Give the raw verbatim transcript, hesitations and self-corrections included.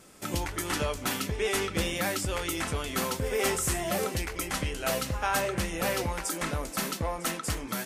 Hope you love me, baby. I saw it on your face. You make me feel like I, I want you now to come into my